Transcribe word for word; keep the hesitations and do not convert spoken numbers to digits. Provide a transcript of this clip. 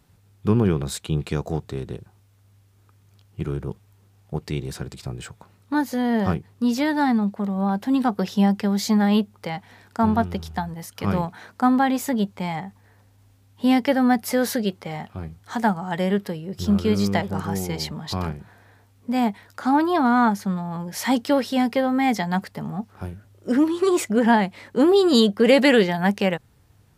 どのようなスキンケア工程でいろいろお手入れされてきたんでしょうか。まず、はい、にじゅう代の頃はとにかく日焼けをしないって頑張ってきたんですけど、はい、頑張りすぎて日焼け止め強すぎて、はい、肌が荒れるという緊急事態が発生しました。はい、で顔にはその最強日焼け止めじゃなくても、はい、海にぐらい海に行くレベルじゃなければ